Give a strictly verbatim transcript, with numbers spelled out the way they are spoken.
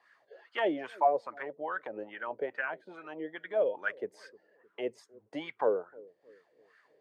Yeah, you just file some paperwork and then you don't pay taxes and then you're good to go. Like it's it's deeper